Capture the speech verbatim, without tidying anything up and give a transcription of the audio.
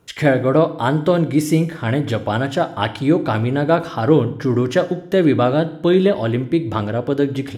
खेळगडो आंतोन गीसिंक हाणें जपानाच्या आकियो कामिनागाक हारोवन जुडोच्या उक्त्या विभागांत पयलें ऑलिंपीक भांगरा पदक जिखलें.